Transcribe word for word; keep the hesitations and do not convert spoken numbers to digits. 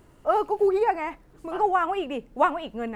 เออก็กูเหี้ยไงมึงก็วางไว้อีกดิวางไว้อีกเงิน